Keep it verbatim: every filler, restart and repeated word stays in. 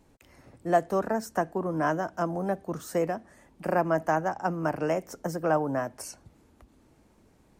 La torre està coronada amb una corsera rematada amb merlets esglaonats.